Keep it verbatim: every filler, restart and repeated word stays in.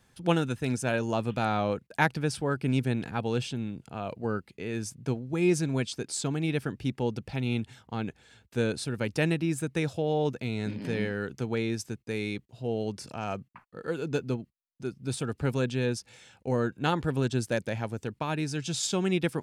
One of the things that I love about activist work and even abolition uh, work is the ways in which that so many different people, depending on the sort of identities that they hold and mm-hmm. their the ways that they hold, uh, or the, the the the sort of privileges or non-privileges that they have with their bodies. There's just so many different